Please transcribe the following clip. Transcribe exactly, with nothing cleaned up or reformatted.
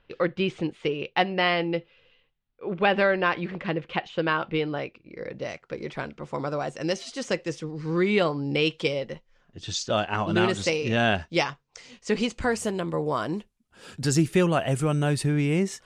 or decency, and then whether or not you can kind of catch them out being like, you're a dick, but you're trying to perform otherwise. And this was just like this real naked it's just uh, out and lunacy. out just, yeah yeah so he's person number one. Does he feel like everyone knows who he is?